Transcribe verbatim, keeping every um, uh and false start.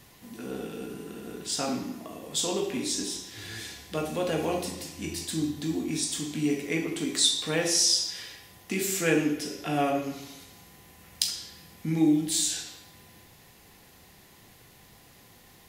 uh, some uh, solo pieces. But what I wanted it to do is to be able to express different um, moods